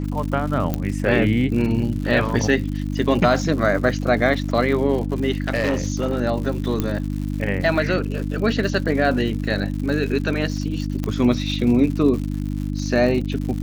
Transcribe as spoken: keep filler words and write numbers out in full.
contar, não. Isso é, aí... Hum, é, é porque se, se contar, você vai, vai estragar a história e eu vou, vou meio ficar é. pensando nela o tempo todo, né? É, é mas eu, eu, eu gostei dessa pegada aí, cara. Mas eu, eu também assisto, costumo assistir muito série, tipo,